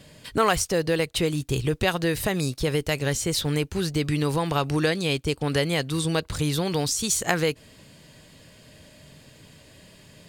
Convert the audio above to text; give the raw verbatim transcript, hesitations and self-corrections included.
Dans le reste de l'actualité, le père de famille qui avait agressé son épouse début novembre à Boulogne a été condamné à douze mois de prison, dont six avec